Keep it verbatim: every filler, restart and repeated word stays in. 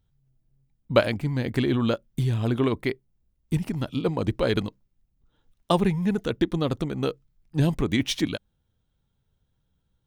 Banking മേഖലയിലുള്ള ഈ ആളുകളെയൊക്കെ എനിക്ക് നല്ല മതിപ്പായിരുന്നു. അവർ ഇങ്ങനെ തട്ടിപ്പ് നടത്തുമെന്ന് ഞാൻ പ്രതീക്ഷിച്ചില്ല.